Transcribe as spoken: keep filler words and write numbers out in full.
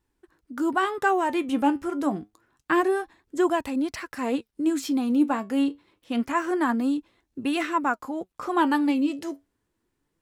गोबां गावारि बिबानफोर दं आरो जौगाथायनि थाखाय नेवसिनायनि बागै हेंथा होनानै बे हाबाखौ खोमानांनायनि दुख।